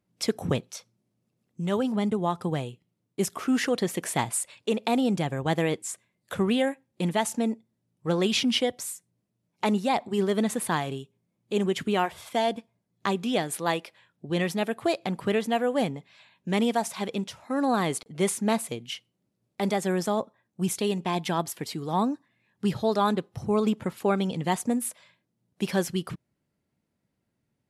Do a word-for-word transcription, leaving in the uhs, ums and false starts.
to quit. Knowing when to walk away is crucial to success in any endeavor, whether it's career, investment, relationships. And yet we live in a society in which we are fed ideas like winners never quit and quitters never win. Many of us have internalized this message. And as a result, we stay in bad jobs for too long. We hold on to poorly performing investments because we